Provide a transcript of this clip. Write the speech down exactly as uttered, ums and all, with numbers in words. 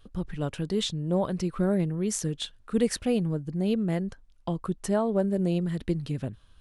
popular tradition nor antiquarian research could explain what the name meant or could tell when the name had been given.